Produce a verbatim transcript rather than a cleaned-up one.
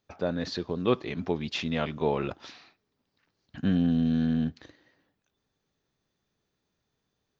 nel secondo tempo vicini al gol. Mm.